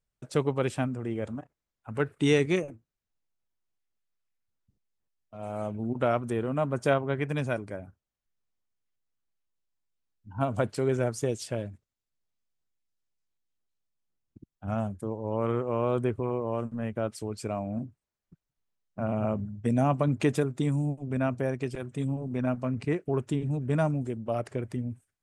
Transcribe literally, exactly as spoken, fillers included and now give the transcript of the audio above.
बच्चों को परेशान थोड़ी करना है, बट ये है कि आ, बूट आप दे रहे हो ना, बच्चा आपका कितने साल का है? हाँ, बच्चों के हिसाब से अच्छा है। हाँ तो और और देखो, और मैं एक आध सोच रहा हूँ। आ, बिना पंख के चलती हूँ, बिना पैर के चलती हूँ, बिना पंख के उड़ती हूँ, बिना मुंह के बात करती हूँ।